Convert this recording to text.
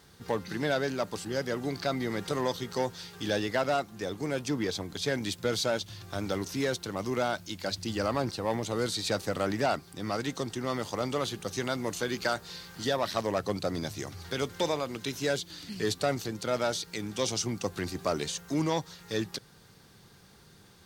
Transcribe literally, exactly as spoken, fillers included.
Por primera vez la posibilidad de algún cambio meteorológico y la llegada de algunas lluvias, aunque sean dispersas, a Andalucía, Extremadura y Castilla-La Mancha. Vamos a ver si se hace realidad. En Madrid continúa mejorando la situación atmosférica y ha bajado la contaminación. Pero todas las noticias están centradas en dos asuntos principales. Uno, el...